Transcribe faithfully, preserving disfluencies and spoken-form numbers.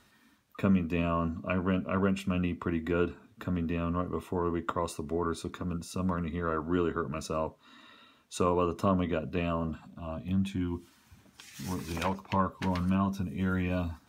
coming down. I wrenched, I wrenched my knee pretty good coming down right before we crossed the border. So coming somewhere in here, I really hurt myself. So by the time we got down uh, into the Elk Park, Rowan Mountain area,